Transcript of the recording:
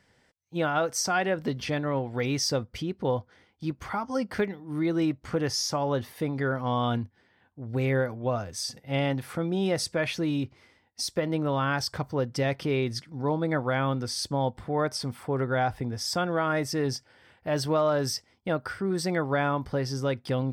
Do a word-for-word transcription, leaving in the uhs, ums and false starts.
you know, outside of the general race of people, you probably couldn't really put a solid finger on where it was. And for me, especially spending the last couple of decades roaming around the small ports and photographing the sunrises, as well as, you know, cruising around places like Gyeonggi